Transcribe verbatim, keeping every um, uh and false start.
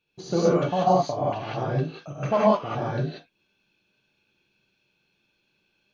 So a taskbar has a clock has